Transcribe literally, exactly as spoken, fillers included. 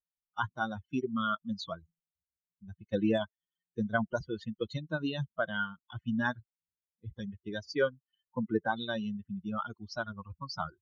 hasta la firma mensual. La Fiscalía tendrá un plazo de ciento ochenta días para afinar esta investigación, completarla y, en definitiva, acusar a los responsables.